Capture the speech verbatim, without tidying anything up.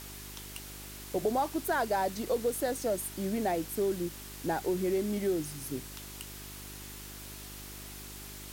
Okpomọkụ taa ga-adị ogo Celsius iri na itoolu na ohere mmiri ozuzo.